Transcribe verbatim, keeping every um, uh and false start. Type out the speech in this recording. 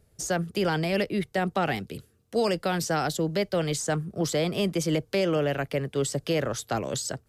tilanne ei ole yhtään parempi. Puoli kansaa asuu betonissa, usein entisille pelloille rakennetuissa kerrostaloissa.